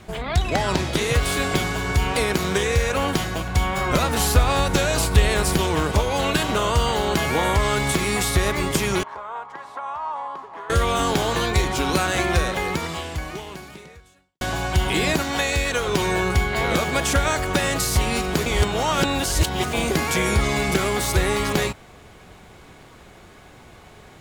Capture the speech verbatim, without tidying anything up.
One gets you in the middle of the sawdust dance floor, holding on. One, two, step into a country song. Girl, I wanna get you like that. One gets you in the middle of my truck bench seat with him. One to see me do those things make